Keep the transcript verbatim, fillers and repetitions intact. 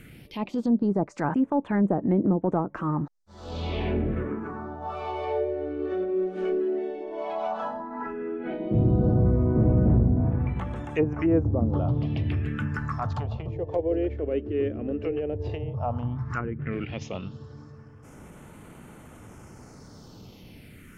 Taxes and fees extra. See full terms at mint mobile dot com. S B S Bangla আজকের শীর্ষ খবরে সবাইকে আমন্ত্রণ জানাচ্ছি। আমি তারিক নুরুল হাসান।